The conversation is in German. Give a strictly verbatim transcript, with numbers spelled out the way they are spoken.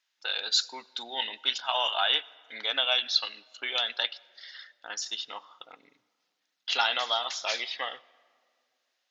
äh, Skulpturen und Bildhauerei im Generellen schon früher entdeckt, als ich noch ähm, kleiner war, sage ich mal.